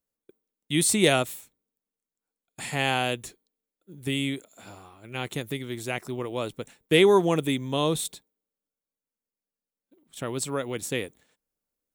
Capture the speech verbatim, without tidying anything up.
U C F had the, uh, now I can't think of exactly what it was, but they were one of the most, sorry, what's the right way to say it?